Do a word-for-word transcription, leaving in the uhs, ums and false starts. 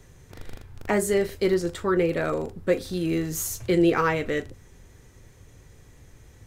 as if it is a tornado, but he is in the eye of it.